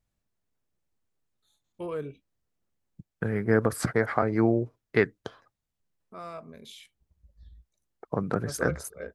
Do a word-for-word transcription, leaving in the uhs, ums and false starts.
او ال. الإجابة الصحيحة يو إد. اه ماشي. اتفضل اسأل. هسألك سؤال.